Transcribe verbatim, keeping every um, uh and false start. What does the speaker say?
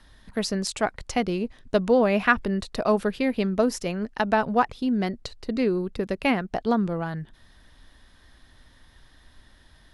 Dickerson struck Teddy. The boy happened to overhear him boasting about what he meant to do to the camp at Lumber Run.